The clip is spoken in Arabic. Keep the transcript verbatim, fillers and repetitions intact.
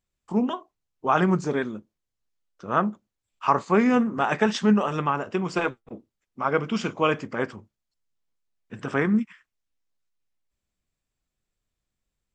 مفرومه وعليه موتزاريلا. تمام. حرفيا ما اكلش منه الا معلقتين وسابه. ما عجبتوش الكواليتي بتاعتهم. انت فاهمني.